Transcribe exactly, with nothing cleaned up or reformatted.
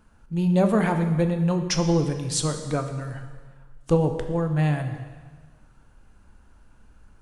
Me never having been in no trouble of any sort, governor, though a poor man.